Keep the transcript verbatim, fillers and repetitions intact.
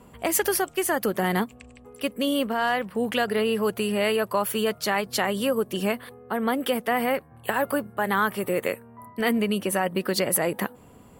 ऐसा तो सबके साथ होता है ना, कितनी ही बार भूख लग रही होती है या कॉफी या चाय चाहिए होती है और मन कहता है यार कोई बना के दे दे। नंदिनी के साथ भी कुछ ऐसा ही था।